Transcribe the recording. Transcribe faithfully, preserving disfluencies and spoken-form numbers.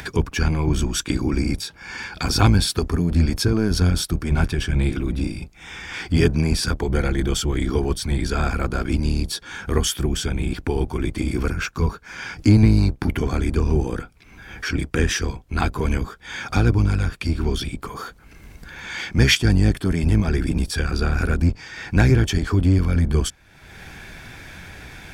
k občanov z úzkých ulíc a za mesto prúdili celé zástupy natešených ľudí. Jedni sa poberali do svojich ovocných záhrad a viníc, roztrúsených po okolitých vrškoch, iní putovali do hôr. Šli pešo, na koňoch alebo na ľahkých vozíkoch. Mešťania, ktorí nemali vinice a záhrady, najradšej chodievali do